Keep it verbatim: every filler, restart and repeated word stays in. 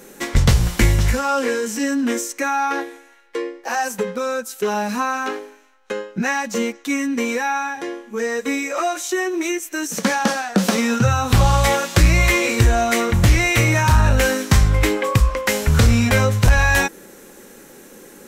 Colors in the sky as the birds fly high. Magic in the eye where the ocean meets the sky. Feel the heartbeat of the island. Clean up